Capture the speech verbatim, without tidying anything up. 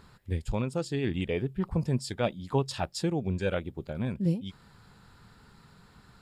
네, 저는 사실 이 레드필 콘텐츠가 이것 자체로 문제라기보다는 네. 이